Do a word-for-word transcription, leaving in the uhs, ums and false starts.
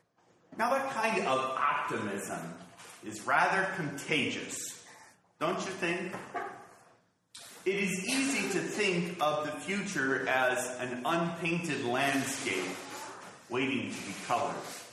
Now that kind of optimism is rather contagious, don't you think? It is easy to think of the future as an unpainted landscape waiting to be colored.